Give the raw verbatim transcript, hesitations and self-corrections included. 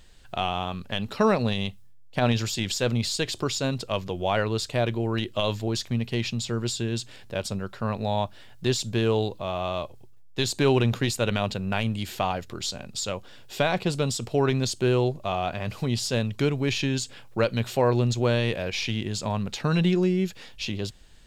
Um, and currently, counties receive seventy-six percent of the wireless category of voice communication services. That's under current law. This bill uh, this bill would increase that amount to ninety-five percent. So F A C has been supporting this bill, uh, and we send good wishes Representative McFarland's way as she is on maternity leave. She has